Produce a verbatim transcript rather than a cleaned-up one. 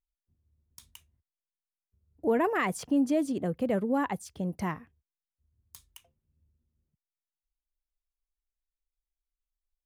ƙorama a cikin jeji ɗauke da ruwa a cikinta.